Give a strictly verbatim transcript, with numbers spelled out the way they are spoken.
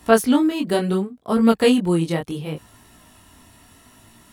فصلوں میں گندم اور مکئی بوئی جاتی ہے۔